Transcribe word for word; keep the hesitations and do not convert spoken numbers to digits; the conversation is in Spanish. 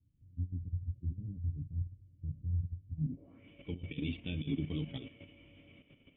Como pianista en el grupo local.